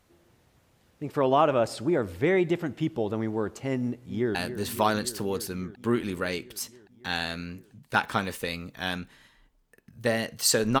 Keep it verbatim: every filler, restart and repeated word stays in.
I think for a lot of us, we are very different people than we were ten years ago. Uh, there's violence towards them, brutally raped, um, that kind of thing. Um, there, so nine